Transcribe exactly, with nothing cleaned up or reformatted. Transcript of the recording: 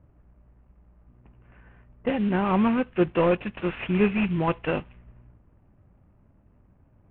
Der Name bedeutet so viel wie Motte.